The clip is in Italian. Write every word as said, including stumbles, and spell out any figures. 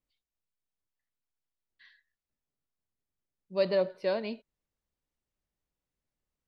Vuoi delle opzioni?